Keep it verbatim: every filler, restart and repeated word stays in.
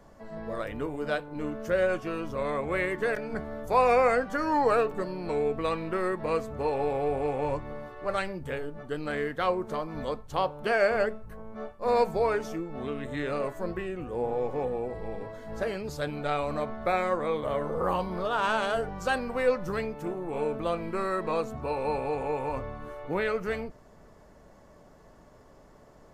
where I know that new treasures are waiting for to welcome old Blunderbuss Bow. When I'm dead and laid out on the top deck, a voice you will hear from below, saying, send down a barrel of rum, lads, and we'll drink to old Blunderbuss Bow. We'll drink